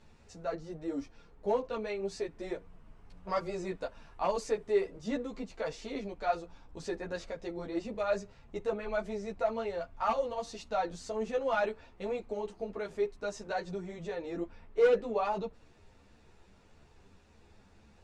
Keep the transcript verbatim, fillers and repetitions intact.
Cidade de Deus, quanto também no C T, uma visita ao C T de Duque de Caxias, no caso o C T das categorias de base, e também uma visita amanhã ao nosso estádio São Januário, em um encontro com o prefeito da cidade do Rio de Janeiro, Eduardo